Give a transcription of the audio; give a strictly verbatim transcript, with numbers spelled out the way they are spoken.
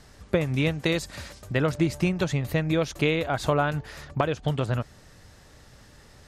pendientes de los distintos incendios que asolan varios puntos de nuestra